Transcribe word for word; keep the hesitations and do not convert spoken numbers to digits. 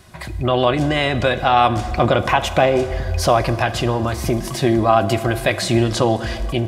Not a lot in there, but um, I've got a patch bay, so I can patch in all my synths to uh, different effects units or in